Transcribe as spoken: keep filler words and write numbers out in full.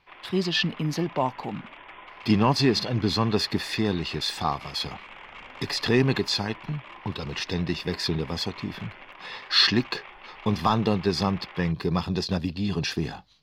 friesischen Insel Borkum. Die Nordsee ist ein besonders gefährliches Fahrwasser. Extreme Gezeiten und damit ständig wechselnde Wassertiefen, Schlick und wandernde Sandbänke machen das Navigieren schwer.